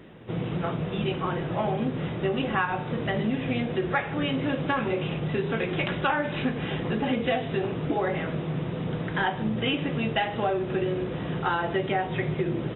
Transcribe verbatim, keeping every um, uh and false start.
he's not eating on his own, then we have to send the nutrients directly into his stomach to sort of kickstart the digestion for him. Uh, so basically, that's why we put in uh, the gastric tube.